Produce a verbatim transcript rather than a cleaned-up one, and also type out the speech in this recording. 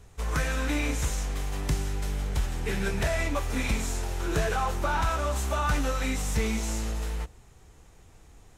Release. In the name of peace, let our battles finally cease.